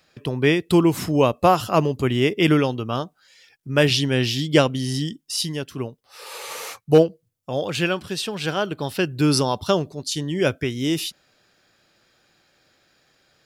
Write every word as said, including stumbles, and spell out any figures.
tombé, Tolofua part à Montpellier et le lendemain, magie magie, Garbisi signe à Toulon. Bon, alors, j'ai l'impression, Gérald, qu'en fait deux ans après, on continue à payer